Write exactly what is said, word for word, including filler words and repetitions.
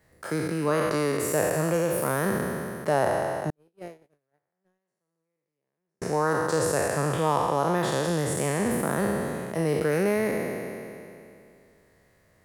creepy white dudes that come to the front that maybe I even recognize, or just that come to all, a lot of my shows and they stand in front and they bring their